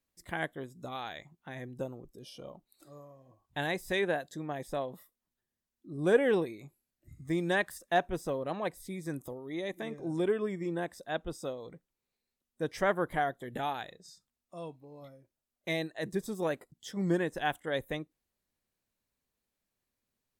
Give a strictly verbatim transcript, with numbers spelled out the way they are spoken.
these characters die, I am done with this show. Oh. And I say that to myself literally the next episode. I'm like season three, I think. Yeah. Literally the next episode, the Trevor character dies. Oh, boy. And this is like two minutes after I think